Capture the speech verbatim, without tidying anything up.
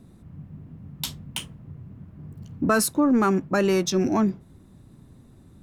Baskur mam ɓaleejum on.